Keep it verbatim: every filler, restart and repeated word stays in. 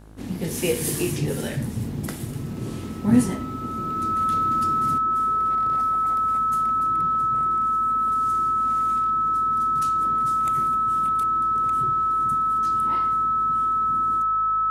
You can see it, it's easy over there. Where is it?